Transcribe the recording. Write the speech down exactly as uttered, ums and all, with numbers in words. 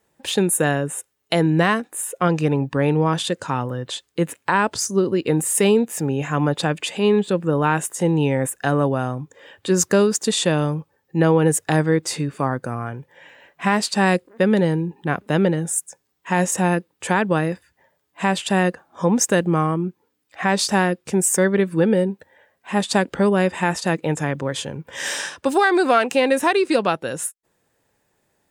caption says, and that's on getting brainwashed at college. It's absolutely insane to me how much I've changed over the last ten years, LOL. Just goes to show no one is ever too far gone. Hashtag feminine, not feminist. Hashtag tradwife. Hashtag homestead mom. Hashtag conservative women. Hashtag pro-life. Hashtag anti-abortion. Before I move on, Candace, how do you feel about this?